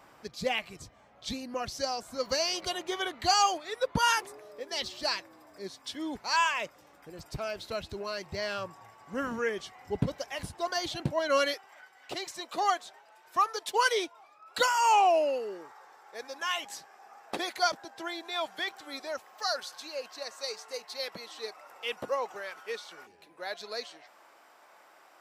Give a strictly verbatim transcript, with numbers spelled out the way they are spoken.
The Jackets, Jean-Marcel Sylvain gonna give it a go in the box, and that shot is too high. And as time starts to wind down, River Ridge will put the exclamation point on it. Kingston Courts from the twenty, go! And the Knights pick up the three nil victory, their first G H S A state championship in program history. Congratulations.